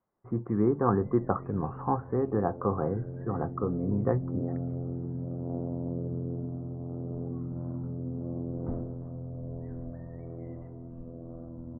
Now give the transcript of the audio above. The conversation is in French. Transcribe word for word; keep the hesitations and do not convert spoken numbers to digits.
Situé dans le département français de la Corrèze, sur la commune d'Altignac.